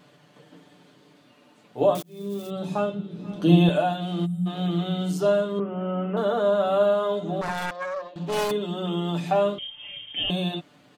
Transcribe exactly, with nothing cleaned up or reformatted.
وبالحق أنزلناه وبالحق